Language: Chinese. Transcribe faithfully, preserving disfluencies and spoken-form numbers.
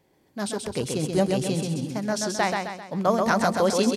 那时候不给现金，不用给现金。你看那时代，我们龙文糖厂多先进，